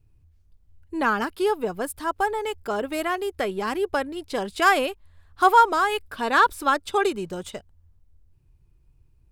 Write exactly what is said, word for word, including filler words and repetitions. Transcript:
નાણાકીય વ્યવસ્થાપન અને કરવેરાની તૈયારી પરની ચર્ચાએ હવામાં એક ખરાબ સ્વાદ છોડી દીધો છે.